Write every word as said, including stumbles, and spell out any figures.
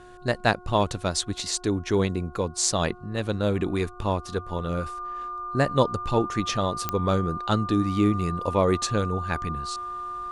Let that part of us which is still joined in God's sight never know that we have parted upon earth. Let not the paltry chance of a moment undo the union of our eternal happiness.